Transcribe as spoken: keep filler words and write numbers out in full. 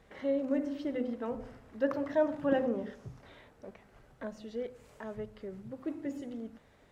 Créer, modifier le vivant, doit-on craindre pour l'avenir? Donc, un sujet avec beaucoup de possibilités.